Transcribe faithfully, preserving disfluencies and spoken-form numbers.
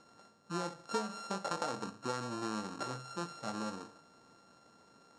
We have just checked out a brand new Rescue Family.